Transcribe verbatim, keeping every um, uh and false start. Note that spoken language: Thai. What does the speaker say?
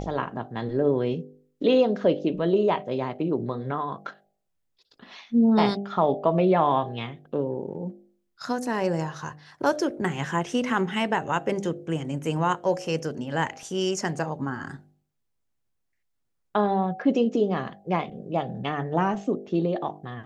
ฉละแบบนั้นเลยลี่ยังเคยคิดว่าลี่อยากจะย้ายไปอยู่เมืองนอก อืแต่มเขาก็ไม่ยอมไงเออ เข้าใจเลยอะค่ะ แล้วจุดไหนคะที่ทำให้แบบว่าเป็นจุดเปลี่ยนจริงๆว่าโอเคจุดนี้แหละที่ฉันจะออกมาเออคือจริงๆอ่ะอย่างอย่างงานล่าสุดที่เล่ออกมา